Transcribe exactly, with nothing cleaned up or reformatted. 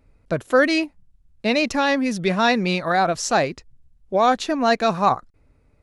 But Ferdy, anytime he's behind me or out of sight, watch him like a hawk.